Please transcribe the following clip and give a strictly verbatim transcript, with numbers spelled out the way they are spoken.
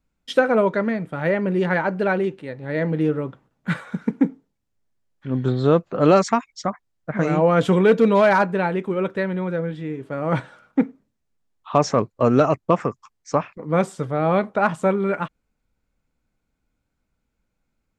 اشتغل هو كمان، فهيعمل ايه؟ هيعدل عليك يعني، هيعمل ايه الراجل؟ بالظبط، لا صح صح، ده حقيقي. هو شغلته ان هو يعدل عليك ويقول لك تعمل ايه وما تعملش ايه، فهو حصل، أه لا اتفق، صح. بس فهو انت احسن